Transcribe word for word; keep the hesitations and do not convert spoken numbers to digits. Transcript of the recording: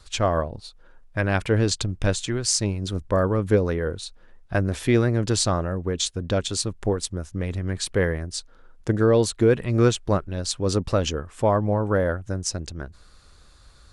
Charles, and after his tempestuous scenes with Barbara Villiers, and the feeling of dishonor which the Duchess of Portsmouth made him experience, the girl's good English bluntness was a pleasure far more rare than sentiment.